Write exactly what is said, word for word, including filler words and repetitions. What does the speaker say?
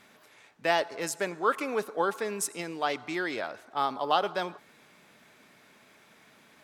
that has been working with orphans in Liberia. Um, a lot of them